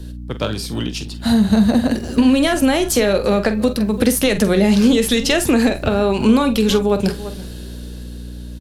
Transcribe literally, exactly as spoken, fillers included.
пытались вылечить? Меня, знаете, как будто бы преследовали они, если честно, многих животных.